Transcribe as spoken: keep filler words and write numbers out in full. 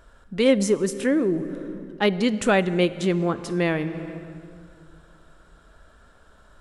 Bibbs, it was true. I did try to make Jim want to marry me.